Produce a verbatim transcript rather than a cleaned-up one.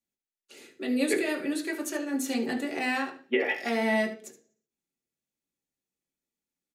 Men nu skal, jeg, nu skal jeg fortælle en ting, og det er, yeah. at